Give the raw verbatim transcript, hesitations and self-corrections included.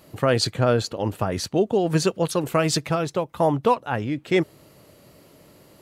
Fraser Coast on Facebook, or visit what's on fraser coast dot com dot a u. Kim.